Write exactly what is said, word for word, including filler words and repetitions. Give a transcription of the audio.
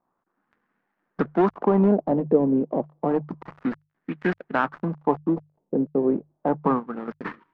The postcranial anatomy of Oryctolagus features adaptation fossils sensory hypermobility.